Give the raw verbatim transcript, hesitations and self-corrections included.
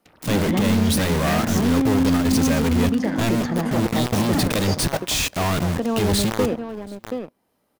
favourite games they are, and you know, organisers ever here. Um, we want you to get in touch and give us your